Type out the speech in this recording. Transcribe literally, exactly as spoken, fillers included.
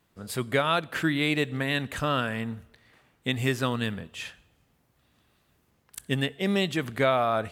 And so God created mankind in his own image. In the image of God,